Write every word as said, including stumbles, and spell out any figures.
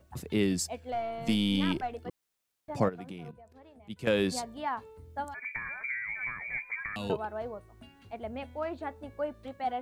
is the part of the game, because